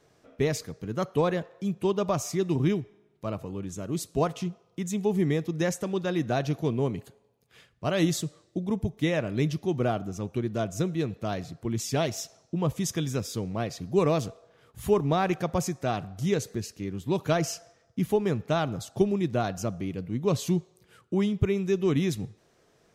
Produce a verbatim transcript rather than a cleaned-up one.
pesca predatória em toda a bacia do rio, para valorizar o esporte e desenvolvimento desta modalidade econômica. Para isso, o grupo quer, além de cobrar das autoridades ambientais e policiais uma fiscalização mais rigorosa, formar e capacitar guias pesqueiros locais e fomentar nas comunidades à beira do Iguaçu o empreendedorismo,